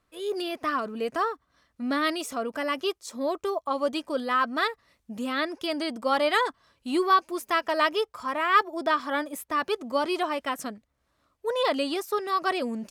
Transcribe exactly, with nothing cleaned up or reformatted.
यी नेताहरूले त मानिसहरूका लागि छोटो अवधिको लाभमा ध्यान केन्द्रित गरेर युवा पुस्ताका लागि खराब उदाहरण स्थापित गरिरहेका छन्। उनीहरूले यसो नगरे हुन्थ्यो।